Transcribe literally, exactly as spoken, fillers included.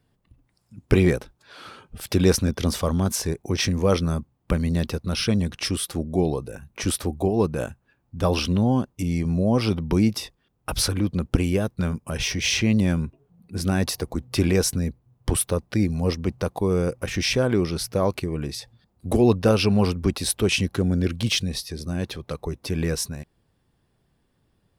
Привет. В телесной трансформации очень важно поменять отношение к чувству голода. Чувство голода должно и может быть абсолютно приятным ощущением, знаете, такой телесной пустоты. Может быть, такое ощущали уже, сталкивались. Голод даже может быть источником энергичности, знаете, вот такой телесной.